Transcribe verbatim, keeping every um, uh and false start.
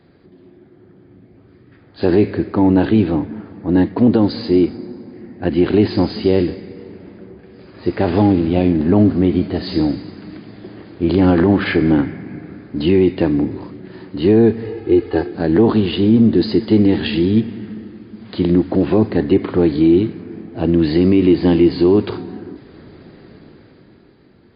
Vous savez que quand on arrive en, en un condensé à dire l'essentiel, c'est qu'avant il y a une longue méditation, il y a un long chemin. Dieu est amour. Dieu est à, à l'origine de cette énergie qu'il nous convoque à déployer, à nous aimer les uns les autres,